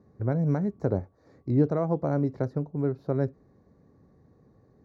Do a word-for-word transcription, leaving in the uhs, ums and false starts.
Mi hermana es maestra y yo trabajo para administración conversacional.